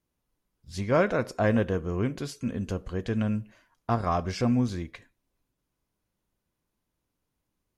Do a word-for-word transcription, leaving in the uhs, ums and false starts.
Sie galt als eine der berühmtesten Interpretinnen arabischer Musik.